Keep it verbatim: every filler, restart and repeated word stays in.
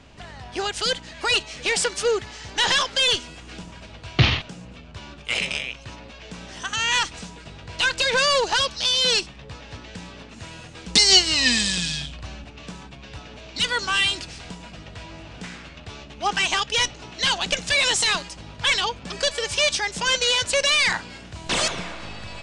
You want food? Great! Here's some food! Now help me! Ah! Doctor Who! Help me! Never mind! Want my help yet? No, I can figure this out! I know! I'm good for the future and find the answer there!